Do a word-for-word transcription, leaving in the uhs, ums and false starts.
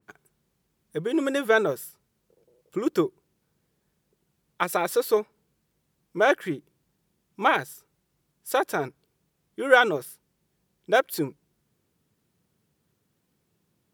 ebinom ne Venus, Pluto, asase so, Mercury, Mars, Saturn, Uranus, Neptune.